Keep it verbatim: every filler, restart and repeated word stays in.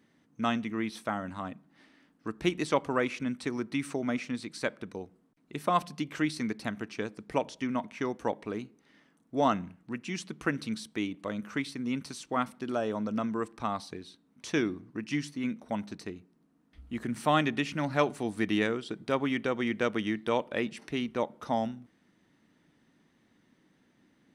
nine degrees Fahrenheit. Repeat this operation until the deformation is acceptable. If after decreasing the temperature the plots do not cure properly, one. Reduce the printing speed by increasing the interswath delay on the number of passes. two. Reduce the ink quantity. You can find additional helpful videos at w w w dot h p dot com